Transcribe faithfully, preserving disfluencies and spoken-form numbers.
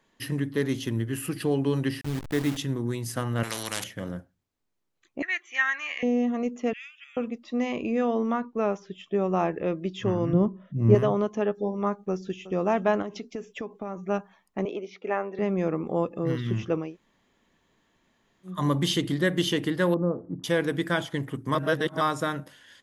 düşündükleri için mi? Bir suç olduğunu düşündükleri için mi bu insanlarla uğraşıyorlar? Evet, yani, eee, hani, terör örgütüne üye olmakla suçluyorlar, eee, Hı hı. birçoğunu Hı ya da hı. ona taraf olmakla suçluyorlar. Ben açıkçası çok fazla, hani, ilişkilendiremiyorum o, o Hı. suçlamayı. Hı hı. Ama bir şekilde bir şekilde onu içeride birkaç gün tutma. Bazen